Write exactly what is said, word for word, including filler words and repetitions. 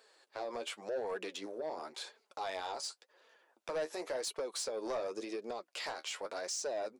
"How much more did you want?" I asked, but I think I spoke so low that he did not catch what I said.